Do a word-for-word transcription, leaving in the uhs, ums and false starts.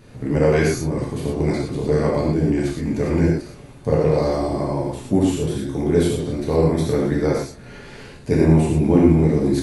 Primera vez, una de las cosas buenas que toca de la pandemia es que Internet, para los cursos y congresos dentro de nuestras vidas, tenemos un buen número de inscripciones.